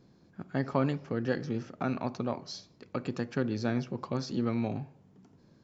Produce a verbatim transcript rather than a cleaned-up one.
iconic projects with unorthodox architectural designs will cost even more